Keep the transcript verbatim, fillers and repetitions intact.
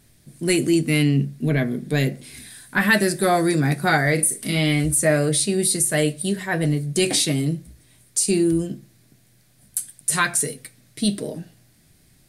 lately than whatever, but I had this girl read my cards, and so she was just like, you have an addiction to toxic people.